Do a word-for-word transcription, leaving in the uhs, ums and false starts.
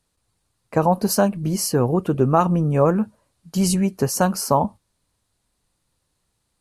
quarante-cinq BIS route de Marmignolles, dix-huit, cinq cents